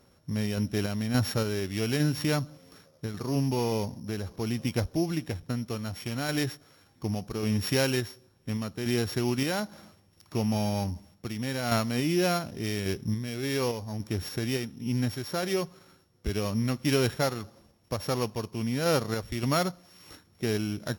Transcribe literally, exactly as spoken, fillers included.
mediante la amenaza de violencia, el rumbo de las políticas públicas, tanto nacionales como provinciales en materia de seguridad. Como primera medida, eh, me veo, aunque sería innecesario, pero no quiero dejar pasar la oportunidad de reafirmar que el